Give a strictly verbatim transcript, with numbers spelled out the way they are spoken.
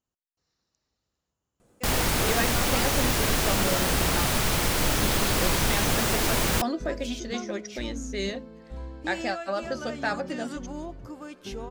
Quando foi que a gente deixou de conhecer aquela pessoa que tava aqui dentro